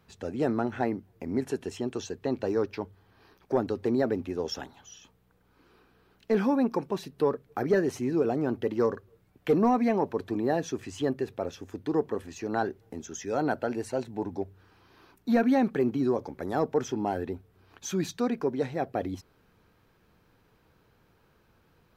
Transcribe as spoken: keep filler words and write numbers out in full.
Estudie en Mannheim en mil setecientos setenta y ocho, cuando tenía veintidós años. El joven compositor había decidido el año anterior que no habían oportunidades suficientes para su futuro profesional en su ciudad natal de Salzburgo y había emprendido, acompañado por su madre, su histórico viaje a París.